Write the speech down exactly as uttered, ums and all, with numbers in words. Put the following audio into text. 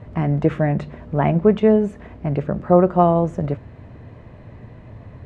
and different languages and different protocols and different